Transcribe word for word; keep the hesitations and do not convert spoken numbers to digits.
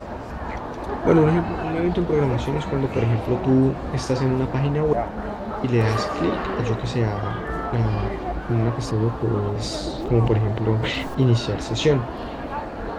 Bueno, un, ejemplo, un evento en programación es cuando, por ejemplo, tú estás en una página web y le das clic a yo que sea en una pestaña, pues, como por ejemplo iniciar sesión.